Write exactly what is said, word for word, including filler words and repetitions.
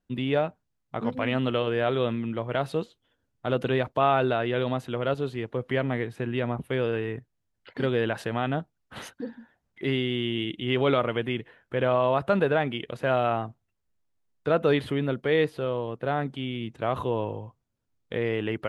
un día Ujú. acompañándolo de algo en los brazos, al otro día espalda y algo más en los brazos y después pierna, que es el día más feo de, creo que de la semana, y, y vuelvo a repetir, pero bastante tranqui, o sea, trato de ir subiendo el peso, tranqui, trabajo eh, la